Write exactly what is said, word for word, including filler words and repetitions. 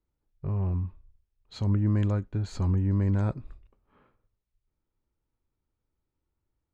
Um, some of you may like this, some of you may not.